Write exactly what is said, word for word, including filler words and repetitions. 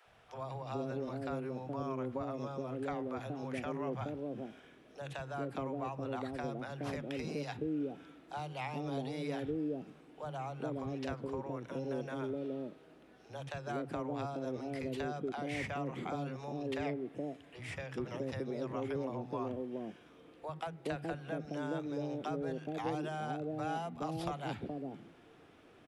وهو هذا المكان المبارك وأمام الكعبة المشرفة نتذاكر بعض الأحكام الفقهية العملية، ولعلكم تذكرون أننا نتذاكر هذا من كتاب الشرح الممتع للشيخ ابن عثيمين رحمه الله. وقد تكلمنا من قبل على باب الصلاة،